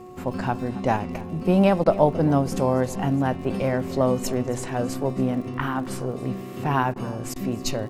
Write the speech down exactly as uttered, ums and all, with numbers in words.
Full covered deck. Being able to open those doors and let the air flow through this house will be an absolutely fabulous feature.